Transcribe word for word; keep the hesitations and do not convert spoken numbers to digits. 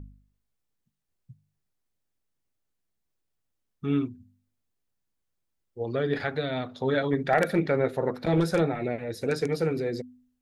امم والله دي حاجة قوية أوي. أنت عارف، أنت أنا فرجتها مثلا على سلاسل مثلا زي